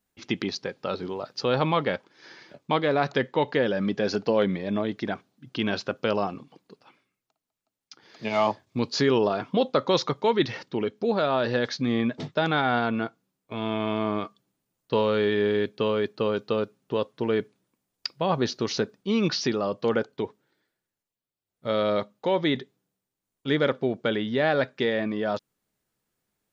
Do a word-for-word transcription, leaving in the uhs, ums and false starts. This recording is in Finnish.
pisteet tai sillä, että se on ihan makea. Makea lähteä kokeilemaan, miten se toimii. En ole ikinä, ikinä sitä pelannut, mutta tota. Joo. Mut sillä Mutta koska COVID tuli puheaiheeksi, niin tänään äh, toi, toi, toi, toi, tuot tuli vahvistus, että Inksillä on todettu äh, COVID Liverpool-pelin jälkeen ja